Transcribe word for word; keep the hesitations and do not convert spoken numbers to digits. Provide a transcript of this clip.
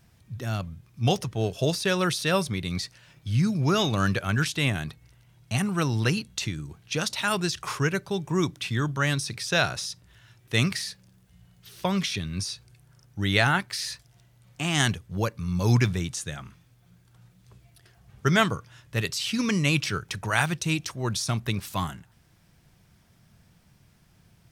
uh, multiple wholesaler sales meetings, you will learn to understand and relate to just how this critical group to your brand success thinks, functions, reacts, and what motivates them. Remember that it's human nature to gravitate towards something fun.